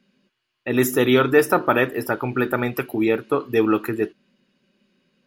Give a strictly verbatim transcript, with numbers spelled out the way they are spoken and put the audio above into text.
El exterior de esta pared está completamente cubierto de bloques de tierra.